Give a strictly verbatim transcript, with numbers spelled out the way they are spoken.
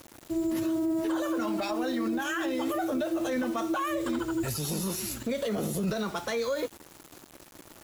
Alam mo na ang bawal yun na eh. Baka nasundan pa tayo ng patay. Hindi tayo masusundan ng patay, oy.